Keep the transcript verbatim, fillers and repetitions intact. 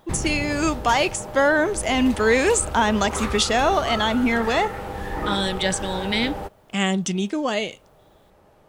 To Bikes, Berms, and Brews. I'm Lexi Pichot, and I'm here with... I'm Jessica Longname. And Danica White.